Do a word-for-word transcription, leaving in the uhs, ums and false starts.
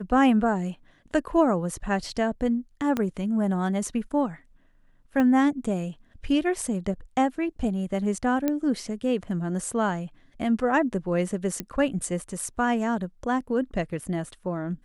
By and by, the quarrel was patched up and everything went on as before. From that day, Peter saved up every penny that his daughter Lucia gave him on the sly, and bribed the boys of his acquaintances to spy out a black woodpecker's nest for him.